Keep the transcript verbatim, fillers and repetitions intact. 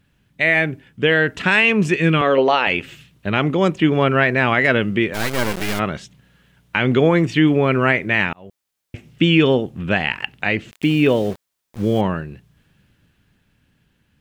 And there are times in our life, and I'm going through one right now. I gotta be, I gotta be honest. I'm going through one right now. I feel that. I feel worn.